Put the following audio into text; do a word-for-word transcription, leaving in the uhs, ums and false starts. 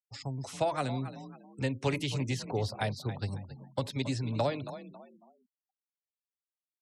vor allem den politischen Diskurs einzubringen. Und mit diesem neuen